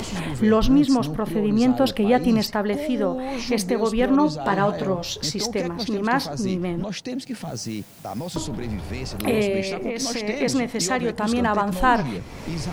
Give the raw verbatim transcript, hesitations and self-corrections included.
los mismos procedimientos que ya tiene establecido este gobierno para otros sistemas, ni más ni menos. Eh, es, es necesario también avanzar